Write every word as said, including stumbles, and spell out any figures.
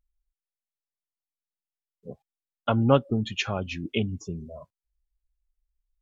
I'm not going to charge you anything now.